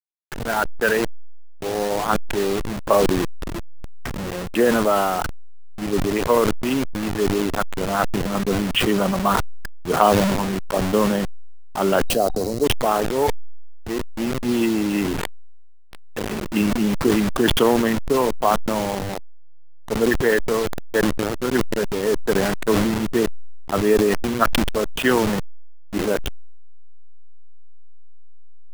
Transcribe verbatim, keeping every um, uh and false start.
tratterei anche un po' di eh, Genova vive dei ricordi, vive dei campionati quando vincevano ma giocavano con il pallone allacciato con lo spago, e quindi eh, in, in, in questo momento fanno, come ripeto, per i giocatori potrebbe essere anche un limite avere una situazione di